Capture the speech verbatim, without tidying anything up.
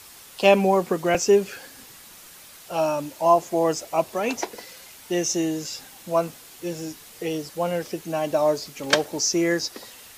Kenmore Progressive, um, all floors upright. This is one. This is is one hundred fifty-nine dollars at your local Sears.